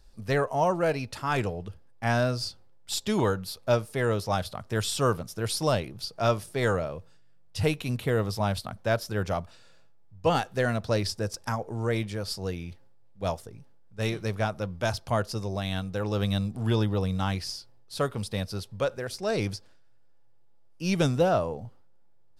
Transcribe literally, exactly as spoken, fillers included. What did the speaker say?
they're already titled as stewards of Pharaoh's livestock. They're servants. They're slaves of Pharaoh, taking care of his livestock. That's their job. But they're in a place that's outrageously wealthy. They, they've got the best parts of the land. They're living in really, really nice circumstances, but they're slaves, even though